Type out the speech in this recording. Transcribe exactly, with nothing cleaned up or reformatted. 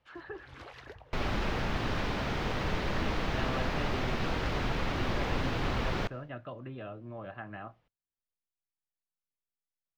Sướng, nhà cậu đi ở ngồi ở hàng nào?